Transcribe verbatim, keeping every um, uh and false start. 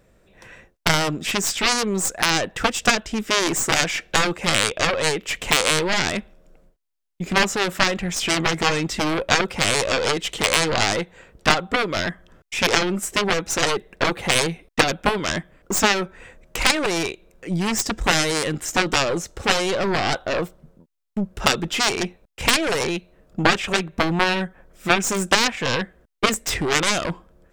Um, she streams at twitch.tv slash O-K-O-H-K-A-Y. You can also find her stream by going to O K O H K A Y dot boomer. She owns the website O K dot boomer. So, Kaylee used to play, and still does, play a lot of P U B G. Kaylee, much like Boomer versus Dasher, is two and oh.